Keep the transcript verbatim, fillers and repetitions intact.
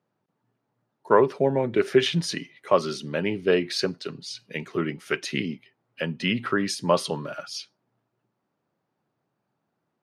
Growth hormone deficiency causes many vague symptoms, including fatigue and decreased muscle mass.